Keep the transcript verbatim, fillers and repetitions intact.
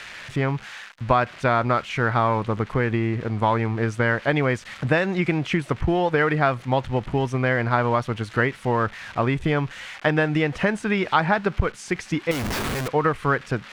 lithium, but uh, I'm not sure how the liquidity and volume is there. Anyways, then you can choose the pool. They already have multiple pools in there in HiveOS, which is great for a lithium. And then the intensity, I had to put sixty-eight in order for it to